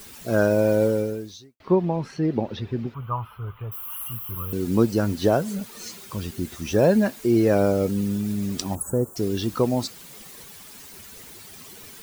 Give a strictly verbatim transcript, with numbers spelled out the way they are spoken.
Euh, j'ai commencé, bon, j'ai fait beaucoup de danse classique et moderne jazz quand j'étais tout jeune, et euh, en fait, j'ai commencé